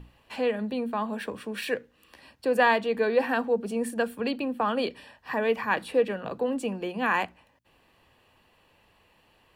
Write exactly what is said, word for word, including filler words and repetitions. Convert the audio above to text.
黑人病房和手术室。就在这个约翰霍普金斯的福利病房里，海瑞塔确诊了宫颈鳞癌。